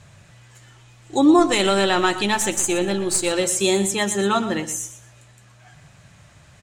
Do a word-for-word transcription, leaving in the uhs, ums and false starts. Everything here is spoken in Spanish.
Un modelo de la máquina se exhibe en el Museo de Ciencias de Londres.